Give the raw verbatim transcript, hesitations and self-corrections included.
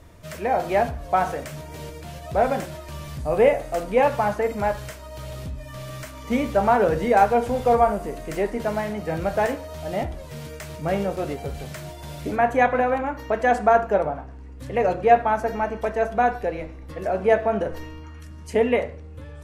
એટલે અગિયાર પાસઠ, બરાબર ને। હવે અગિયાર પાસઠમાંથી તમારે હજી આગળ શું કરવાનું છે કે જેથી તમે એની જન્મ તારીખ અને મહિનો શોધી શકશો। એમાંથી આપણે હવે એમાં પચાસ બાદ કરવાના, એટલે અગિયાર પાસઠમાંથી પચાસ બાદ કરીએ એટલે અગિયાર પંદર, છેલ્લે